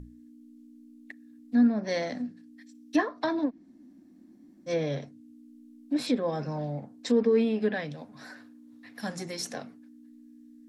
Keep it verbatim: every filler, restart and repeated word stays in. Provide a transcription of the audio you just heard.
なので、いや、あの、で、むしろあの、ちょうどいいぐらいの感じでした。